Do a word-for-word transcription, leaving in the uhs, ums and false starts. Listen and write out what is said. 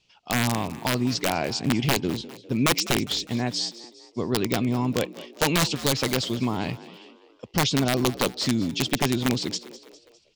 um, all these guys, and you'd hear those the mixtapes, and that's what really got me on. But Funkmaster Flex, I guess, was my a person that I looked up to just because he was most ex-